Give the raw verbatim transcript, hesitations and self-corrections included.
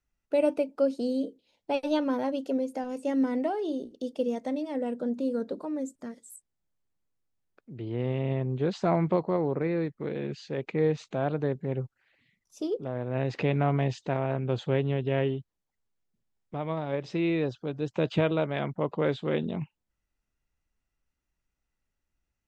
pero te cogí la llamada, vi que me estabas llamando y, y quería también hablar contigo. ¿Tú cómo estás? Bien, yo estaba un poco aburrido y pues sé que es tarde, pero ¿Sí? la verdad es que no me estaba dando sueño ya y vamos a ver si después de esta charla me da un poco de sueño.